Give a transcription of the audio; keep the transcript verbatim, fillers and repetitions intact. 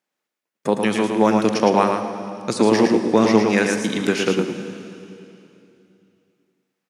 Podniósł dłoń do czoła, złożył ukłon żołnierski i wyszedł.